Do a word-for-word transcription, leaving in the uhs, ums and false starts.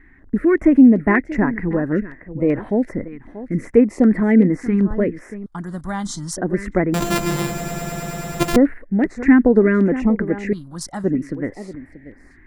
Before taking the backtrack, however, they had halted and stayed some time in the same place, under the branches of a spreading tree. Turf, much trampled around the trunk of a tree, was evidence of this.